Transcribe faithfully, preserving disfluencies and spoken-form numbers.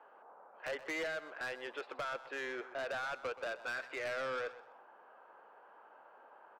eight p m and you're just about to head out, but that nasty error